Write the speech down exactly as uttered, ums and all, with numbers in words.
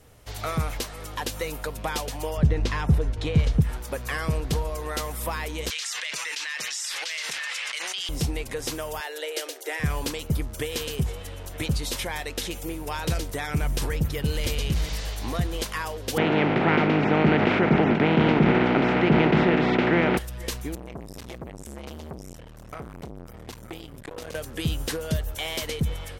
Uh, I think about more than I forget, but I don't go around fire expecting not to sweat. And these niggas know I lay them down, make your bed. Bitches try to kick me while I'm down, I break your leg. Money outweighing problems on a triple beam. I'm sticking to the script. You niggas get the same. Uh, be good or be good at it.